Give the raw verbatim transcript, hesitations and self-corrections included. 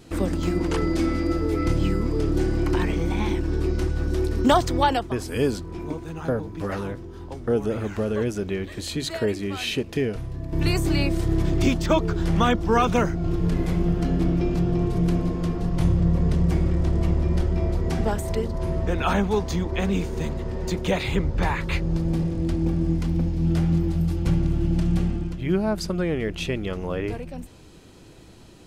For you, you are a lamb. Not one of us. This is well, her brother. Or the, her brother is a dude, because she's crazy as shit too. Please leave. He took my brother. Busted. And I will do anything to get him back. You have something on your chin, young lady.